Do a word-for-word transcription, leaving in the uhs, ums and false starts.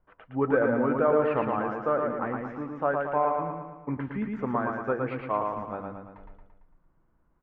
wurde er moldauischer Meister im Einzelzeitfahren und Vizemeister im Straßenrennen.